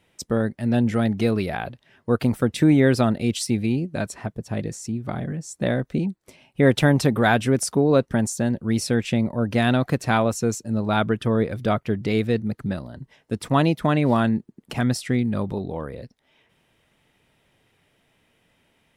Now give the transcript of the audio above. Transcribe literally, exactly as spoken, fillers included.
Pittsburgh, and then joined Gilead, working for two years on H C V, that's hepatitis C virus therapy. He returned to graduate school at Princeton, researching organocatalysis in the laboratory of Doctor David Macmillan, the twenty twenty-one Chemistry Nobel Laureate.